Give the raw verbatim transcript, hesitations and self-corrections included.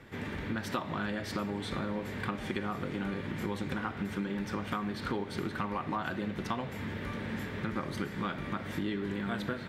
messed up my A S levels, I kind of figured out that, you know, it wasn't going to happen for me until I found this course. It was kind of like light at the end of the tunnel. I don't know if that was like, like for you, really. I suppose.